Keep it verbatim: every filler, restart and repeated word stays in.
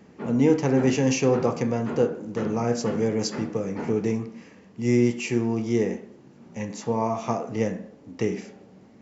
a new television show documented the lives of various people including Yu Zhuye and Chua Hak Lien Dave